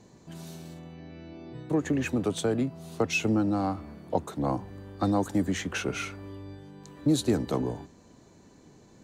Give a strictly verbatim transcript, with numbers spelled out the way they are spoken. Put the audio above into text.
Wróciliśmy do celi, patrzymy na okno, a na oknie wisi krzyż. Nie zdjęto go.